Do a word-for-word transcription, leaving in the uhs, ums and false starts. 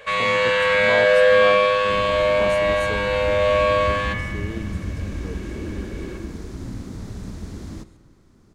Estou muito mal acostumado com a seleção de dois mil e seis, dois mil e dezesseis.